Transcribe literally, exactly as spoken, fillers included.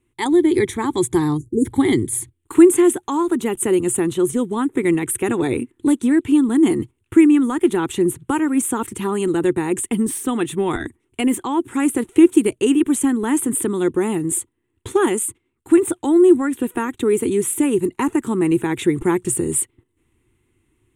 Elevate your travel style with Quince. Quince has all the jet-setting essentials you'll want for your next getaway, like European linen, premium luggage options, buttery soft Italian leather bags, and so much more. And is all priced at fifty to eighty percent less than similar brands. Plus, Quince only works with factories that use safe and ethical manufacturing practices.